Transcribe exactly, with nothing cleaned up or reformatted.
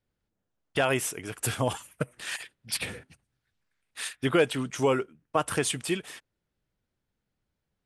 Caris, exactement. Du coup, là, tu, tu vois, le- pas très subtil.